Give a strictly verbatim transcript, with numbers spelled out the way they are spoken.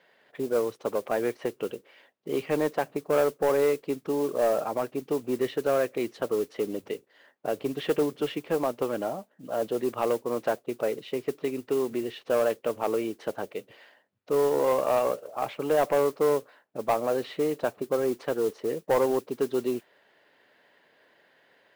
চাকরি ব্যবস্থা বা প্রাইভেট সেক্টরে। এখানে চাকরি করার পরে কিন্তু আহ, আমার কিন্তু বিদেশে যাওয়ার একটা ইচ্ছা রয়েছে এমনিতে। আহ, কিন্তু সেটা উচ্চশিক্ষার মাধ্যমে না। আহ, যদি ভালো কোনো চাকরি পাই সেক্ষেত্রে কিন্তু বিদেশে যাওয়ার একটা ভালোই ইচ্ছা থাকে। তো আহ, আসলে আপাতত বাংলাদেশে চাকরি করার ইচ্ছা রয়েছে, পরবর্তীতে যদি